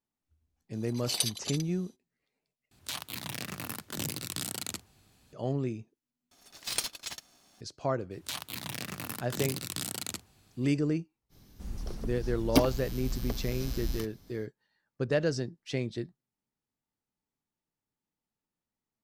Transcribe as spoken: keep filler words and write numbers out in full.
and they must continue only is part of it. I think legally there there are laws that need to be changed. There there there, but that doesn't change it.